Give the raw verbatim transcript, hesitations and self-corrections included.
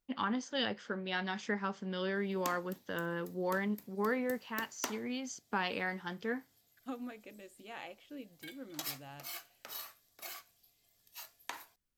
Honestly, like, for me, I'm not sure how familiar you are with the Warren Warrior Cat series by Aaron Hunter. Oh my goodness. Yeah, I actually do remember that.